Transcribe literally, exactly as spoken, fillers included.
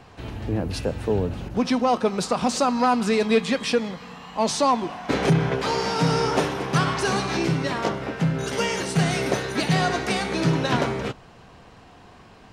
We had to step forward. Would you welcome Mister Hussam Ramzy and the Egyptian Ensemble?